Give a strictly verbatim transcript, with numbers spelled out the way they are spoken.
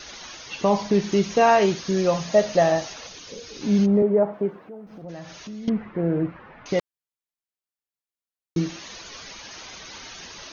Je pense que c'est ça et que en fait la une meilleure question pour la suite. Euh,